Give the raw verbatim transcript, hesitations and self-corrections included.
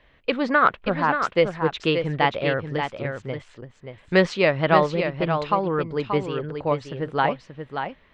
It was not, perhaps, not, this perhaps which gave this him that air of listlessness. Monsieur had Monsieur already had been already tolerably, been tolerably busy in the course, of his, of his life.